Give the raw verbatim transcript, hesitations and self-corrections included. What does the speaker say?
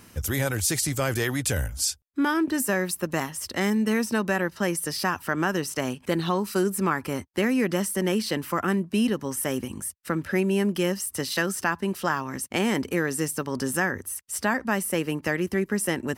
and three sixty-five day returns. Mom deserves the best, and there's no better place to shop for Mother's Day than Whole Foods Market. They're your destination for unbeatable savings, from premium gifts to show-stopping flowers and irresistible desserts. Start by saving thirty-three percent with